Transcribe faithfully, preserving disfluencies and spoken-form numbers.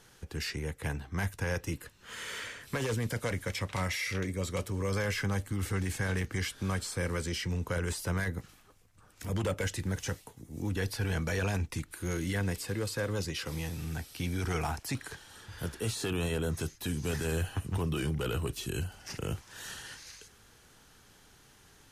lehetőségeken megtehetik. Megy ez, mint a karikacsapás igazgatóra. Az első nagy külföldi fellépést nagy szervezési munka előzte meg. A Budapestit meg csak úgy egyszerűen bejelentik. Ilyen egyszerű a szervezés, ami ennek kívülről látszik? Hát egyszerűen jelentettük be, de gondoljunk bele, hogy